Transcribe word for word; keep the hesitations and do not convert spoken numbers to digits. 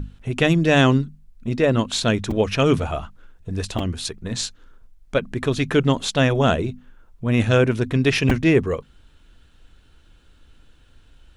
He came down, he dare not say to watch over her in this time of sickness, but because he could not stay away when he heard of the condition of Deerbrook.